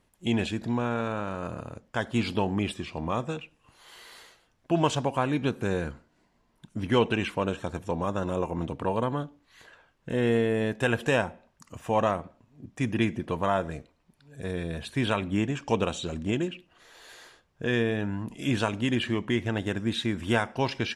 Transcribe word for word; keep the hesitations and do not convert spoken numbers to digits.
Είναι ζήτημα κακής δομής της ομάδας που μας αποκαλύπτεται δύο-τρεις φορές κάθε εβδομάδα ανάλογα με το πρόγραμμα. Ε, τελευταία φορά την Τρίτη το βράδυ ε, στη Ζαλγκίρις, κόντρα στη Ζαλγκίρις. Ε, η Ζαλγκίρις, η οποία είχε να κερδίσει διακόσιες